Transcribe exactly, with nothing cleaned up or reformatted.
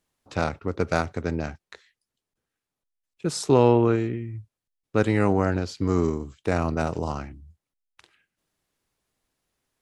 contact with the back of the neck. Just slowly letting your awareness move down that line.